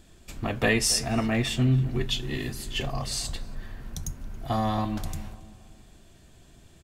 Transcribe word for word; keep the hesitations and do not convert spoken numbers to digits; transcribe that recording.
my base animation, which is just um,